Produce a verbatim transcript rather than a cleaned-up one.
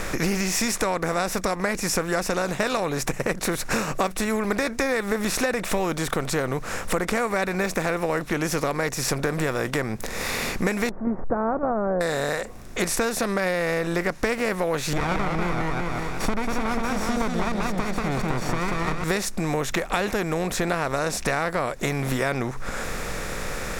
i de sidste år, det har været så dramatisk, så vi også har lavet en halvårlig status op til jul. Men det, det vil vi slet ikke foruddiskontere nu. For det kan jo være, at det næste halve år ikke bliver lige så dramatisk, som dem, vi har været igennem. Men hvis vi starter øh, et sted, som øh, ligger begge af vores hjerter, så er det ikke så meget tid siden, at landets statsminister sagde, at Vesten måske aldrig nogensinde har været stærkere, end vi er nu.